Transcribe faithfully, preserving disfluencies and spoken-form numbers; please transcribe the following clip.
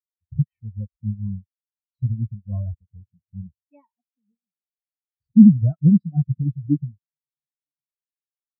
picture of what's going on so that we can draw our applications from it. Yeah, absolutely. Speaking of that, what are some applications we can